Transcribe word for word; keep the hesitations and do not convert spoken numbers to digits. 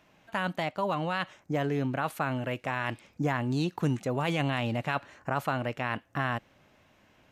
ตามแต่ก็หวังว่าอย่าลืมรับฟังรายการอย่างนี้คุณจะว่ายังไงนะครับรับฟังรายการอาจ